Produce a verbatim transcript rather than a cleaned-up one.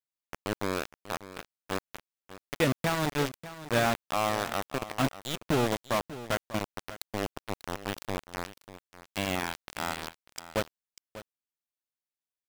Again, challenges that are, are sort of unequal across the spectrum and uh, what, what